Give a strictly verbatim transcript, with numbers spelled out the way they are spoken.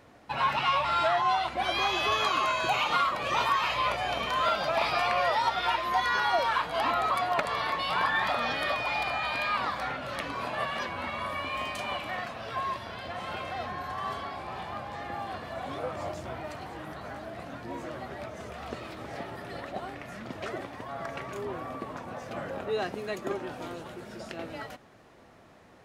Dude, I think that girl just ran fifty-seven.